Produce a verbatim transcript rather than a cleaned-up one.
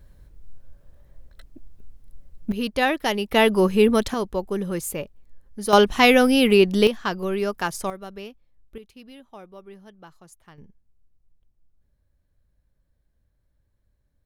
ভিটাৰকানিকাৰ গহিৰমথা উপকূল হৈছে জলফাইৰঙী ৰিডলে সাগৰীয় কাছৰ বাবে পৃথিৱীৰ সৰ্ববৃহৎ বাসস্থান।